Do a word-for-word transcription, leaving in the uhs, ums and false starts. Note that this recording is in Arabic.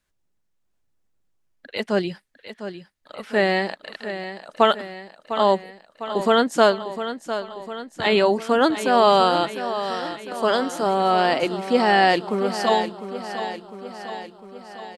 ايطاليا. ايطاليا. ف ف فر... اه وفرنسا وفرنسا وفرنسا ايوه وفرنسا فرنسا اللي فيها الكرواسون.